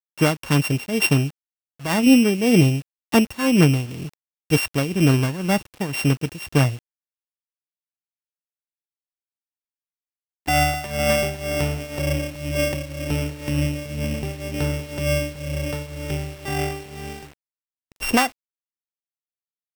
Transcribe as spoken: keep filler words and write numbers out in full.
drug concentration, volume remaining, and time remaining, displayed in the lower left portion of the display. Slot